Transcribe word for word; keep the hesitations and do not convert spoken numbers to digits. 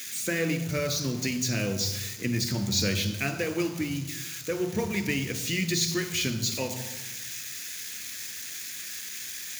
fairly personal details in this conversation, and there will be there will probably be a few descriptions of